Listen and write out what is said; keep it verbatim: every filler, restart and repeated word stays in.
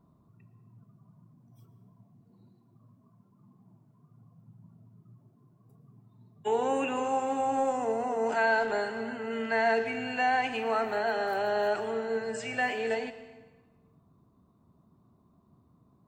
قولوا آمنا بالله وما أنزل إليكم